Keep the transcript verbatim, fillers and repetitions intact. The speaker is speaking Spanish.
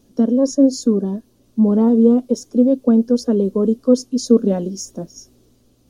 Tras la censura, Moravia escribe cuentos alegóricos y surrealistas.